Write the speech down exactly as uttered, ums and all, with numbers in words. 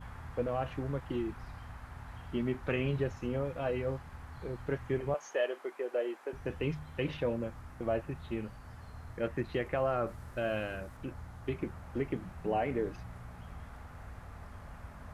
Quando eu acho uma que, que me prende assim, eu- aí eu, eu prefiro uma série, porque daí você tem, tem chão, né? Você vai assistindo. Eu assisti aquela é, Peaky Peaky Blinders.